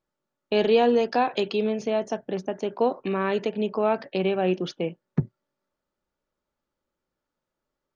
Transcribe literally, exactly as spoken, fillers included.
Herrialdeka ekimen zehatzak prestatzeko mahai teknikoak ere badituzte.